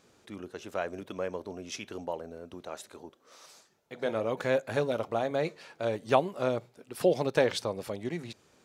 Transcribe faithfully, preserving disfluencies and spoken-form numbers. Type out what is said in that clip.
Natuurlijk, als je vijf minuten mee mag doen en je ziet er een bal in, uh, doe het hartstikke goed. Ik ben daar ook he heel erg blij mee. Uh, Jan, uh, de volgende tegenstander van jullie. Wie